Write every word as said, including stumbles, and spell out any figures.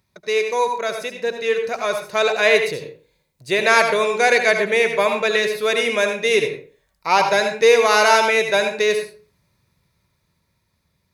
कतेको प्रसिद्ध तीर्थ स्थल अछि, जेना डोंगरगढ़मे बम्बलेश्वरी मन्दिर आ दन्तेवाड़ामे दन्तेश्वरी